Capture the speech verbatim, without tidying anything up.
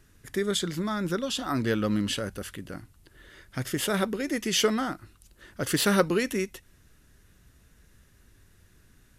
בפרספקטיבה של זמן זה לא שאנגליה לא מימשה את תפקידה. התפיסה הבריטית היא שונה. התפיסה הבריטית